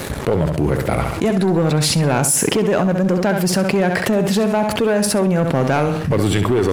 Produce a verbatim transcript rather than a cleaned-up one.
Ponad pół hektara. Jak długo rośnie las? Kiedy one będą tak wysokie jak te drzewa, które są nieopodal? Bardzo dziękuję za